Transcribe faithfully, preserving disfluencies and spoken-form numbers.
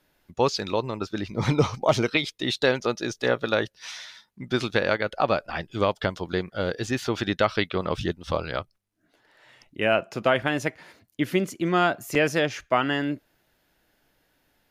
Boss in London, das will ich nur noch mal richtig stellen, sonst ist der vielleicht ein bisschen verärgert. Aber nein, überhaupt kein Problem. Äh, es ist so für die Dachregion auf jeden Fall, ja. Ja, total. Ich meine, ich sag, ich finde es immer sehr, sehr spannend,